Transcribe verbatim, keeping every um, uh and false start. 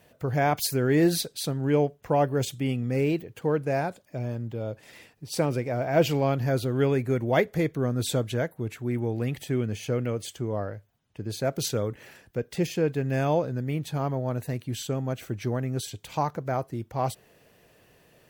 Perhaps there is some real progress being made toward that, and uh, it sounds like uh, Agilon has a really good white paper on the subject, which we will link to in the show notes to our to this episode. But Tisha Donnell, in the meantime, I want to thank you so much for joining us to talk about the possible.